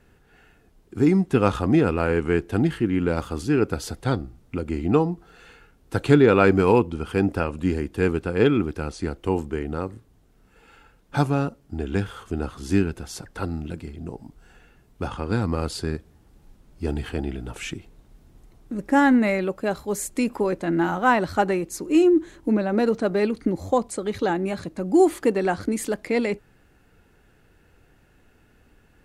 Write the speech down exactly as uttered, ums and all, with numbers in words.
ואם תרחמי עליי ותניחי לי להחזיר את השטן לגיהינום, תקלי עליי מאוד, וכן תעבדי היטב את האל ותעשי הטוב בעיניו. הבה נלך ונחזיר את השטן לגיהינום, ואחרי המעשה יניחני לנפשי. וכאן לוקח רוסטיקו את הנערה אל אחד היצואים, הוא מלמד אותה באילו תנוחות צריך להניח את הגוף כדי להכניס לכלא.